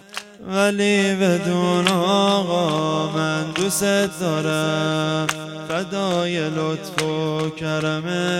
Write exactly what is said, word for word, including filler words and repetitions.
ولی بدون آقا من دوست دارم، فدای لطف و کرم